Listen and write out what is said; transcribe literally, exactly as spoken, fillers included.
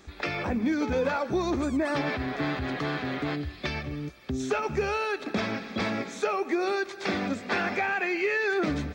I knew that I would now. So good, so good, 'cause I got you.